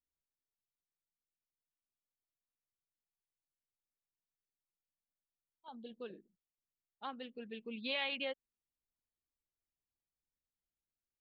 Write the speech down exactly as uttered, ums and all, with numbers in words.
हाँ बिल्कुल। हाँ बिल्कुल बिल्कुल, ये आइडिया।